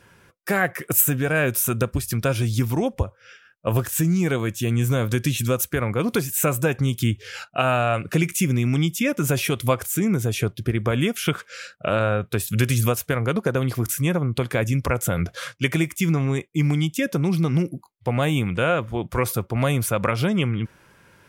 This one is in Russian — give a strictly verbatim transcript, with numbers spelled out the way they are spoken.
как собираются, допустим, даже Европа вакцинировать, я не знаю, в две тысячи двадцать первом году, то есть создать некий а, коллективный иммунитет за счет вакцины, за счет переболевших, а, то есть в две тысячи двадцать первом году, когда у них вакцинировано только один процент. Для коллективного иммунитета нужно, ну, по моим, да, просто по моим соображениям,